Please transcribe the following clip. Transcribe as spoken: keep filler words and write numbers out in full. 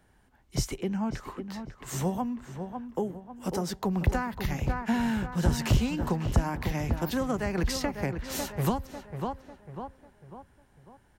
Is de inhoud goed? De vorm? Oh, wat als ik commentaar krijg? Wat als ik geen commentaar krijg? Wat wil dat eigenlijk zeggen? Wat, wat, wat, wat?